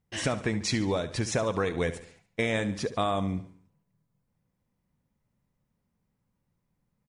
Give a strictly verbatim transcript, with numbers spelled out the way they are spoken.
something to uh, to celebrate with. And um,